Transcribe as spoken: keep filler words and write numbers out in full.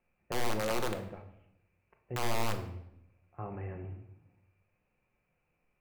Amen. Amen. Amen.